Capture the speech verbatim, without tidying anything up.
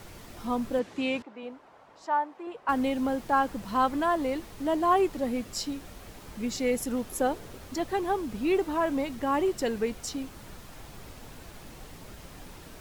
हम प्रत्येक दिन शान्ति आ निर्मलताक भावना लेल ललायित रहैत छी, विशेष रूपसँ जखन हम भीड़भाड़मे गाड़ी चलबैत छी।